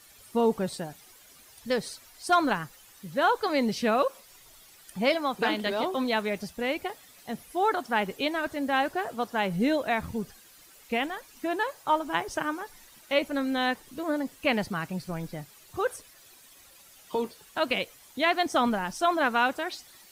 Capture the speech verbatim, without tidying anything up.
focussen. Dus Sandra, welkom in de show. Helemaal fijn dat je, om jou weer te spreken. En voordat wij de inhoud induiken, wat wij heel erg goed kennen, kunnen, allebei samen, even een, uh, doen we een kennismakingsrondje. Goed? Goed. Oké, okay. Jij bent Sandra. Sandra Wouters.